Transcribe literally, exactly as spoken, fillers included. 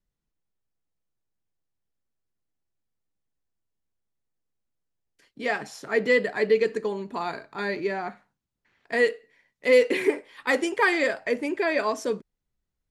Yes, I did. I did get the golden pot. I yeah. It it I think I I think I also